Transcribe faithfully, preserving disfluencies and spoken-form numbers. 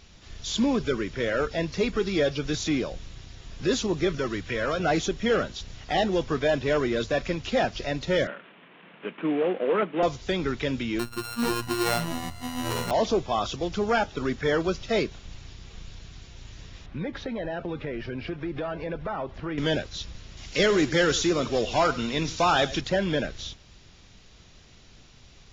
Smooth the repair and taper the edge of the seal. This will give the repair a nice appearance and will prevent areas that can catch and tear. The tool or a gloved finger can be used. Also possible to wrap the repair with tape. Mixing and application should be done in about three minutes. Air repair sealant will harden in five to ten minutes.